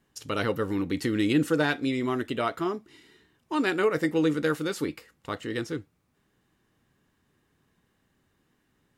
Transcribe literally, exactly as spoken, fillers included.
But I hope everyone will be tuning in for that, media monarchy dot com. On that note, I think we'll leave it there for this week. Talk to you again soon.